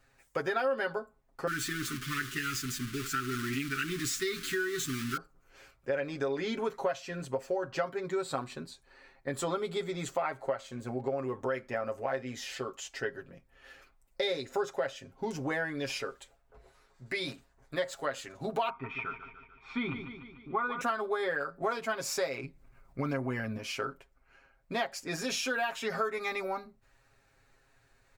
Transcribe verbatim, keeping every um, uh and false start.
But then I remember, courtesy of some podcasts and some books I've been reading, that I need to stay curious longer, that I need to lead with questions before jumping to assumptions. And so let me give you these five questions and we'll go into a breakdown of why these shirts triggered me. A, first question, who's wearing this shirt? B, next question, who bought this shirt? C, what are they trying to wear? What are they trying to say when they're wearing this shirt? Next, is this shirt actually hurting anyone?